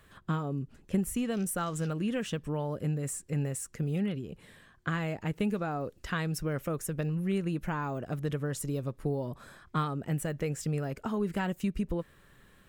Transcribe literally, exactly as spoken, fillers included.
um, can see themselves in a leadership role in this in this community. I, I think about times where folks have been really proud of the diversity of a pool um, and said things to me like, oh, we've got a few people